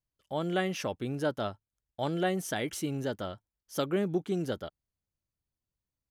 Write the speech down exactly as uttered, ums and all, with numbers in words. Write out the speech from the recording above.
Online shopping जाता, online सायटसीइंग जाता, सगळें बुकिंग जाता.